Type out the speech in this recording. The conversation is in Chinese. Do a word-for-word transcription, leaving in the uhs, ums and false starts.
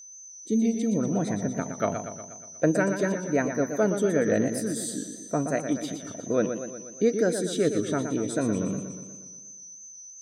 今天经文的默想跟祷告，本章将两个犯罪的人致死放在一起讨论，一个是亵渎上帝的圣名，